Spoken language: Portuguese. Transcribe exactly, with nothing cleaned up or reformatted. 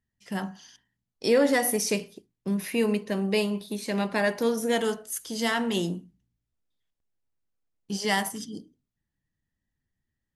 Eu já assisti aqui um filme também que chama Para Todos os Garotos que Já Amei. Já assisti.